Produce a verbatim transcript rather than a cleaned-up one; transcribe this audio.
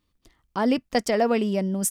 ಅಲಿಪ್ತ ಚಳವಳಿಯನ್ನು